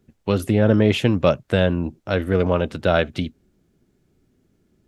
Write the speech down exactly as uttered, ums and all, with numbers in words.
was the animation, but then I really wanted to dive deep